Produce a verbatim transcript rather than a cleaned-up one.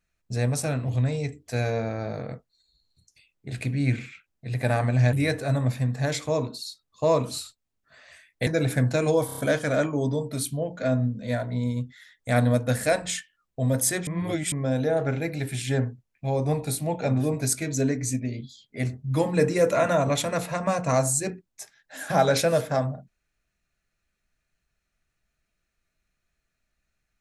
زي مثلا أغنية آه، الكبير اللي كان عاملها ديت، أنا ما فهمتهاش خالص خالص. ده اللي فهمتها اللي هو في الآخر قال له دونت سموك، أن يعني يعني ما تدخنش وما تسيبش مش لعب الرجل في الجيم. هو دونت سموك اند دونت سكيب ذا ليجز داي. الجملة ديت أنا علشان أفهمها اتعذبت علشان أفهمها.